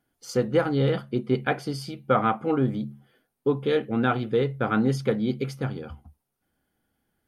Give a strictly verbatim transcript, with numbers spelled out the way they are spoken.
Cette dernière était accessible par un pont-levis, auquel on arrivait par un escalier extérieur.